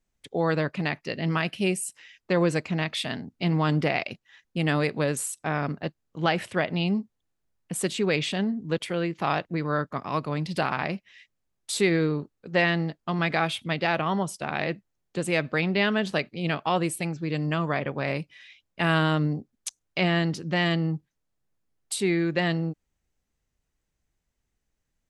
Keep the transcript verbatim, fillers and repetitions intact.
or they're connected. In my case, there was a connection in one day. You know, it was um, a life-threatening situation, literally thought we were all going to die, to then, oh my gosh, my dad almost died. Does he have brain damage? Like, you know, all these things we didn't know right away. Um, and then to then